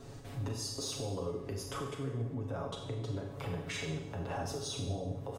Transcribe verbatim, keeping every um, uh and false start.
This swallow is twittering without internet connection and has a swarm of